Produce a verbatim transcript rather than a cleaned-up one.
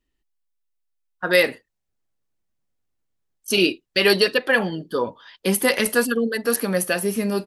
A ver, sí, pero yo te pregunto, este, estos argumentos que me estás diciendo